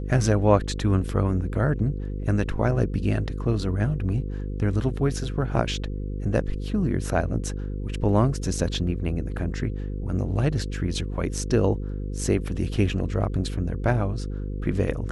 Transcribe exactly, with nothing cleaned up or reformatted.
As I walked to and fro in the garden, and the twilight began to close around me, their little voices were hushed, and that peculiar silence which belongs to such an evening in the country, when the lightest trees are quite still, save for the occasional droppings from their boughs, prevailed.